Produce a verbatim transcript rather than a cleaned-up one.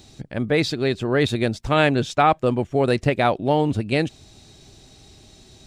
And basically, it's a race against time to stop them before they take out loans against you.